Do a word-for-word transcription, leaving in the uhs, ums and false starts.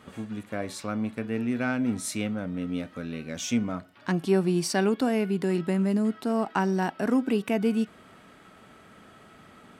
Repubblica Islamica dell'Iran insieme a me e mia collega Shima. Anch'io vi saluto e vi do il benvenuto alla rubrica dedicata